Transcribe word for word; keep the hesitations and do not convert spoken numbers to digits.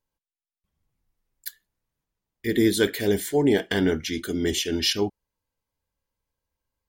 It is a California Energy Commission showcase.